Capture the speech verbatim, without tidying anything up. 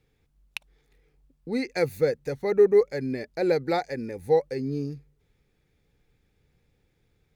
wuieve teƒeɖoɖo ene ele blaene vɔ enyi.